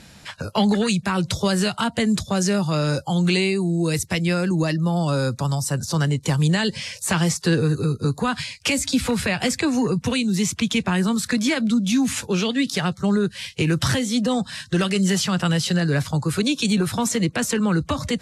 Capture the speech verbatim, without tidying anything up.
En gros, il parle trois heures, à peine trois heures euh, anglais ou espagnol ou allemand euh, pendant sa, son année de terminale. Ça reste euh, euh, quoi? Qu'est-ce qu'il faut faire? Est-ce que vous pourriez nous expliquer, par exemple, ce que dit Abdou Diouf aujourd'hui, qui, rappelons-le, est le président de l'Organisation internationale de la francophonie, qui dit le français n'est pas seulement le porte